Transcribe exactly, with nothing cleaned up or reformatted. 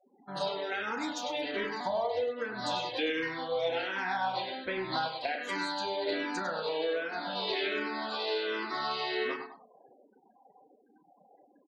All around each week for the rent to do, and I haven't paid my taxes to turn around.